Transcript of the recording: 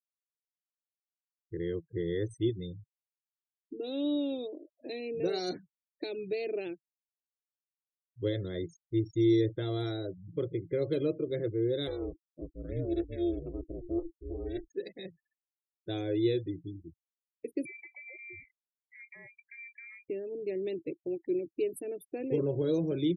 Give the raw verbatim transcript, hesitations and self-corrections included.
Creo que es Sydney. No, eh, no. Ah. Canberra. Bueno, ahí sí, sí estaba, porque creo que el otro que se bebiera estaba bien difícil. Es que mundialmente, como que uno piensa en Australia. Por los Juegos Olímpicos.